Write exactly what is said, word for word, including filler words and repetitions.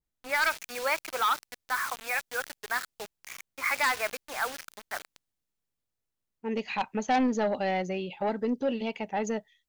يعرف يواكب العصر بتاعهم، يعرف يواكب دماغهم. دي حاجة عجبتني قوي في المسلسل. عندك حق، مثلا زو... آه، زي حوار بنته اللي هي كانت عايزه